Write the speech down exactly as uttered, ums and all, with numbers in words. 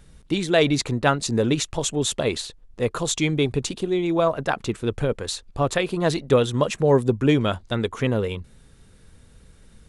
These ladies can dance in the least possible space, their costume being particularly well adapted for the purpose, partaking as it does much more of the bloomer than the crinoline.